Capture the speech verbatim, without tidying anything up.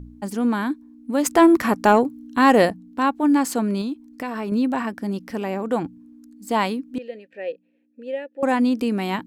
बाज्रुमा western घाटआव आरो पापनासमनि गाहायनि बाहागोनि खोलायाव दं, जाय बिलोनिफ्राय मीरापरानी दैमाया